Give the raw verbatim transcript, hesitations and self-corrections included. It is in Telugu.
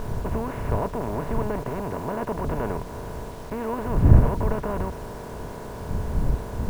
షాపు మూసి ఉందంటే నమ్మలేకపోతున్నాను. ఈరోజు సెలవు కూడా కాదు.